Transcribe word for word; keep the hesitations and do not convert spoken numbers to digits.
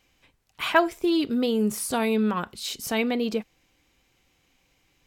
Healthy means so much, so many different